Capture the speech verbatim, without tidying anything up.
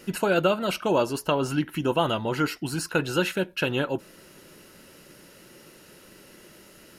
Jeśli twoja dawna szkoła została zlikwidowana, możesz uzyskać zaświadczenie o